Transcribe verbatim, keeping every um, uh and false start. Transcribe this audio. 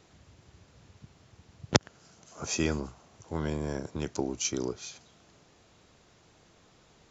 афина у меня не получилось